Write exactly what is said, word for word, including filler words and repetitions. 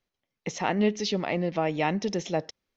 Es handelt sich um eine Variante des lat.